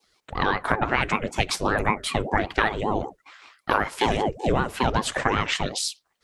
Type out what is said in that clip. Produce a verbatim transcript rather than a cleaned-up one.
Now I couldn't imagine it takes longer to break down you. Now I feel you, you won't feel this crash as